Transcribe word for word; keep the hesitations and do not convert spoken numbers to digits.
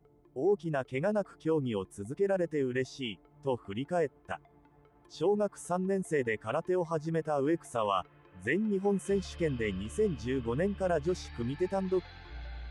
大きな怪我なく競技を続けられて嬉しい、と振り返った。小学さんねん生で空手を始めた植草は、全日本選手権でにせんじゅうごねんから女子組手単独